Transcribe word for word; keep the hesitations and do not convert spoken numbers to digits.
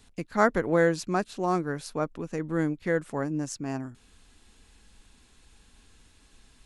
A carpet wears much longer swept with a broom cared for in this manner.